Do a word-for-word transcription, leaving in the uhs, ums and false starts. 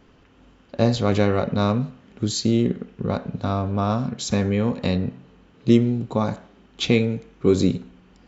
S Rajaratnam Lucy Ratnammah Samuel and Lim Guat Kheng Rosie